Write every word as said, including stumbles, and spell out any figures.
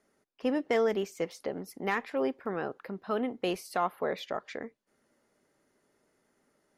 Capability systems naturally promote component-based software structure.